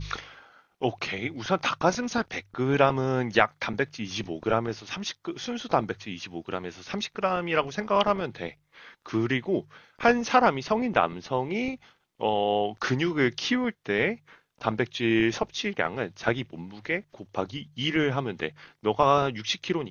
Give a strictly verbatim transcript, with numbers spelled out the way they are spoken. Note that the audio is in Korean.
오케이. 우선 닭가슴살 백 그램은 약 단백질 이십오 그램에서 삼십, 순수 단백질 이십오 그램에서 삼십 그램이라고 생각을 하면 돼. 그리고 한 사람이 성인 남성이 어, 근육을 키울 때 단백질 섭취량은 자기 몸무게 곱하기 이를 하면 돼. 너가 육십 킬로그램니까